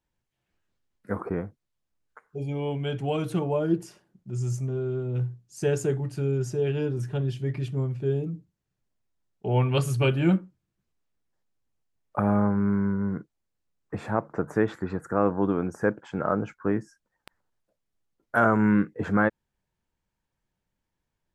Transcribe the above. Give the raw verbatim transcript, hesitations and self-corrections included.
Okay. Also mit Walter White. Das ist eine sehr, sehr gute Serie. Das kann ich wirklich nur empfehlen. Und was ist bei dir? Ähm, Ich habe tatsächlich, jetzt gerade wo du Inception ansprichst, ähm, ich meine,